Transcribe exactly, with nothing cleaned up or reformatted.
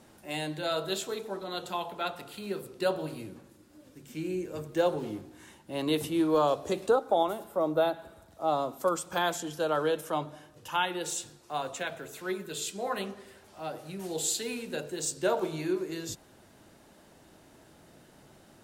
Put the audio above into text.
And uh, this week we're going to talk about the key of W. The key of W. And if you uh, picked up on it from that uh, first passage that I read from Titus uh, chapter three this morning, uh, you will see that this W is